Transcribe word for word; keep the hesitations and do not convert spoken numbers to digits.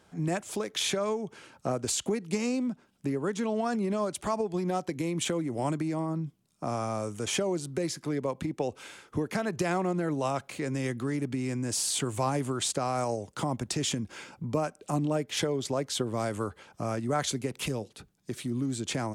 Netflix show, uh, The Squid Game, the original one, you know, it's probably not the game show you want to be on. Uh, the show is basically about people who are kind of down on their luck and they agree to be in this Survivor-style competition. But unlike shows like Survivor, uh, you actually get killed if you lose a challenge.